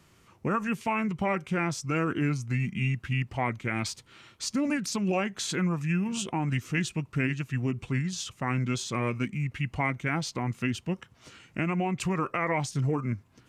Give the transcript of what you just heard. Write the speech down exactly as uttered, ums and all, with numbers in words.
Wherever you find the podcast, there is the E P Podcast. Still need some likes and reviews on the Facebook page, if you would please. Find us, uh, the E P Podcast on Facebook. And I'm on Twitter, at Austin Horton.